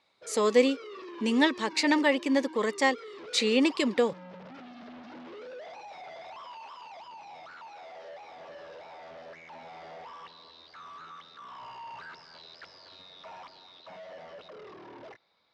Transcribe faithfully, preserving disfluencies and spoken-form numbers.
സോദരി, നിങ്ങൾ ഭക്ഷണം കഴിക്കുന്നത് കുറച്ചാൽ ക്ഷീണിക്കും ട്ടോ.